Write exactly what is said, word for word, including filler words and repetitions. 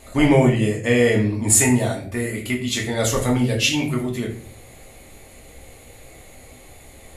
cui moglie è insegnante e che dice che nella sua famiglia cinque voti